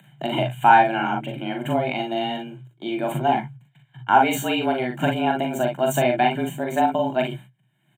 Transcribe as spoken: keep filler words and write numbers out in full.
then hit five in an object in your inventory, and then you go from there. Obviously, when you're clicking on things like, let's say a bank booth, for example, like